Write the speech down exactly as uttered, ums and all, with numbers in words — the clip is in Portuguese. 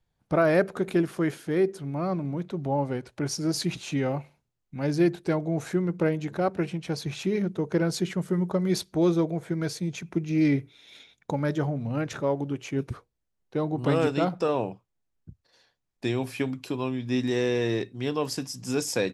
Pra época que ele foi feito, mano, muito bom, velho. Tu precisa assistir, ó. Mas e aí, tu tem algum filme pra indicar pra gente assistir? Eu tô querendo assistir um filme com a minha esposa, algum filme assim, tipo de comédia romântica, algo do tipo. Tem algum pra Mano, indicar? então, tem um filme que o nome dele é mil novecentos e dezessete.